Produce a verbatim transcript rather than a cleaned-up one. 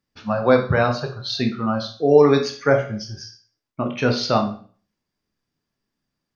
My web browser could synchronize all of its preferences, not just some.